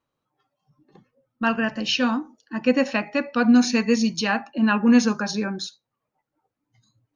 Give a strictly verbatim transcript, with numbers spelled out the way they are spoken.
Malgrat això, aquest efecte pot no ser desitjat en algunes ocasions.